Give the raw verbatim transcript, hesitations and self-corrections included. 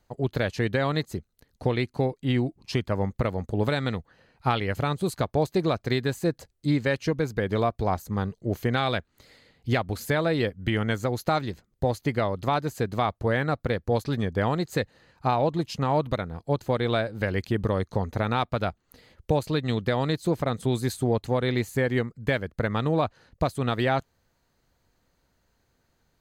u trećoj deonici, koliko i u čitavom prvom poluvremenu, ali je Francuska postigla trideset i već obezbedila plasman u finale. Jabusele je bio nezaustavljiv, postigao dvadeset dva poena pre posljednje deonice, a odlična odbrana otvorila je veliki broj kontranapada. Posljednju deonicu Francuzi su otvorili serijom devet prema nula, pa su navijači